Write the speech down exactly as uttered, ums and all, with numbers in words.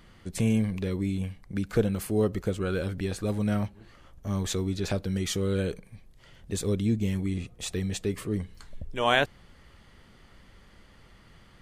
the team that we, we couldn't afford because we're at the F B S level now. Uh, so we just have to make sure that this O D U game we stay mistake free. You know, I asked